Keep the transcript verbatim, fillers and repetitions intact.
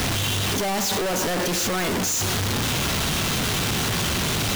That was the difference.